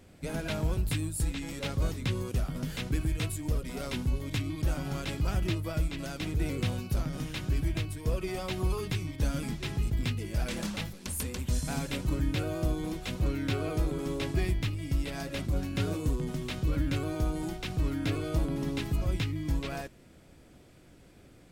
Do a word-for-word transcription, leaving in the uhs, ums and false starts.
Girl, I want to see that body go down. Baby, don't you worry, I will hold you down. When I'm mad over you, now me they run town. Baby, don't you worry, I will hold you down. You they make me the higher. Say, I dey go low, go low, baby, I dey go low, go low, go low for you. I